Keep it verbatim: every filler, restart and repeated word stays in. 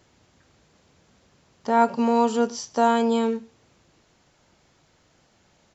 так может станем